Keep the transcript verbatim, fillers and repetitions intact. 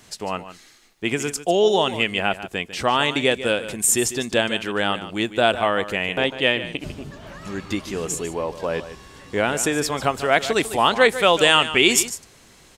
Next one. Because it's all on him, you have to think. Trying to get the consistent damage around with that Hurricane. Late game. Ridiculously well played. You're going to see this one come through. Actually, Flandre fell down. Beast